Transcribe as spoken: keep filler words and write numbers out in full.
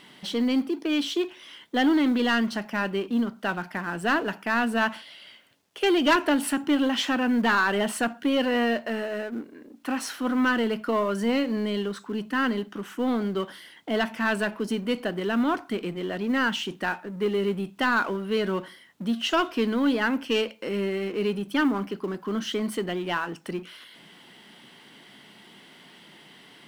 Ascendenti Pesci, la luna in Bilancia cade in ottava casa, la casa che è legata al saper lasciare andare, al saper eh, trasformare le cose nell'oscurità, nel profondo. È la casa cosiddetta della morte e della rinascita, dell'eredità, ovvero di ciò che noi anche eh, ereditiamo anche come conoscenze dagli altri.